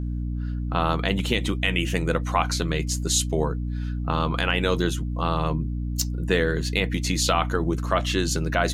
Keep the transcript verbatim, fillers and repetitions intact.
Um, and you can't do anything that approximates the sport. Um, and I know there's um, there's amputee soccer with crutches, and the guys